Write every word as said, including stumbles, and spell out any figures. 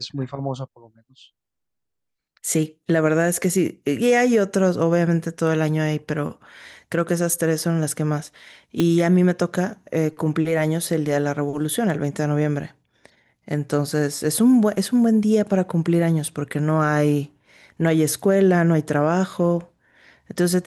es muy famosa por lo menos. Sí, la verdad es que sí. Y hay otros, obviamente todo el año hay, pero creo que esas tres son las que más. Y a mí me toca eh, cumplir años el día de la Revolución, el veinte de noviembre. Entonces, es un buen, es un buen día para cumplir años porque no hay, no hay escuela, no hay trabajo. Entonces